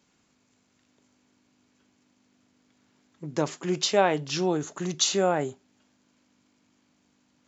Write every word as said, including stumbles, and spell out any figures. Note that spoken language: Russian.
да выключай джой выключай